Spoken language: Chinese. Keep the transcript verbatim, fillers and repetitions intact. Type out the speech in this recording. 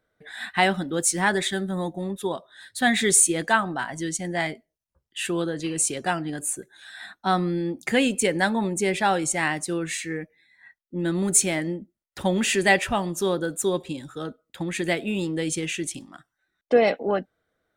还有很多其他的身份和工作，算是斜杠吧，就现在说的这个斜杠这个词。嗯，可以简单给我们介绍一下，就是你们目前同时在创作的作品和同时在运营的一些事情吗？对，我